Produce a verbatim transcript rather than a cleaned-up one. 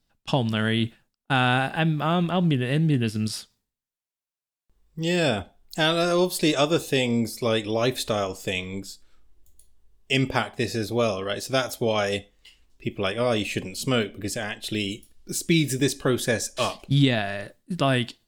pulmonary uh, um, um, immunisms. Yeah. And obviously other things like lifestyle things impact this as well, right? So that's why people are like, oh, you shouldn't smoke, because it actually speeds this process up. Yeah. Like